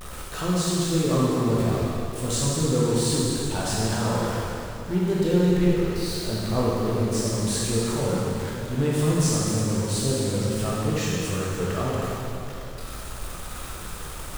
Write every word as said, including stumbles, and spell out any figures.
Constantly on the lookout for something that will suit the passing hour. Read the daily papers, and probably in some obscure corner you may find something that will serve you as a foundation for a good article.